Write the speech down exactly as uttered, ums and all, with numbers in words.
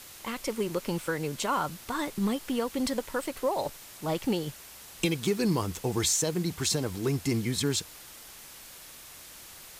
actively looking for a new job, but might be open to the perfect role, like me. In a given month, over seventy percent of LinkedIn users